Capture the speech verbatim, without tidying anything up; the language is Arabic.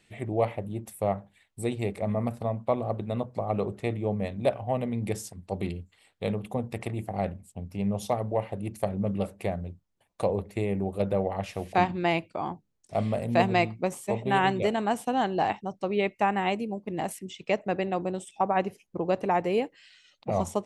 حلو واحد يدفع زي هيك. أما مثلا طلعة بدنا نطلع على أوتيل يومين، لا هون بنقسم طبيعي، لأنه بتكون التكاليف عالية. فهمتي إنه صعب واحد يدفع المبلغ كامل كأوتيل وغدا وعشاء وكل. فاهمك اه أما إنه فاهمك. بس احنا الطبيعي لا. عندنا مثلا، لا احنا الطبيعي بتاعنا عادي ممكن نقسم شيكات ما بيننا وبين الصحاب عادي في الخروجات العادية، آه وخاصة